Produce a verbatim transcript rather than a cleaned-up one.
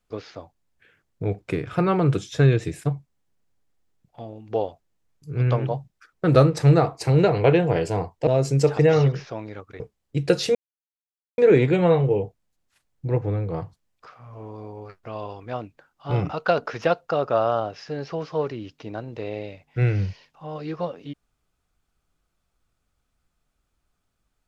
읽었어. 오케이. 하나만 더 추천해 줄 수 있어? 어, 뭐, 어떤 음, 거? 난 장르, 장르 안 가리는 거 알잖아. 나 진짜 그냥 잡식성이라 그래. 이따 취미로 읽을 만한 거 물어보는 거야. 그러면, 아, 음, 아까 그 작가가 쓴 소설이 있긴 한데, 음. 어, 이거, 이